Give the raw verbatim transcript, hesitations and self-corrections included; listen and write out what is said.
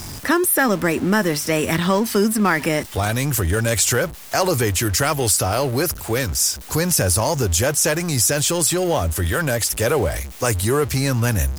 Come celebrate Mother's Day at Whole Foods Market. Planning for your next trip? Elevate your travel style with Quince. Quince has all the jet-setting essentials you'll want for your next getaway, like European linen,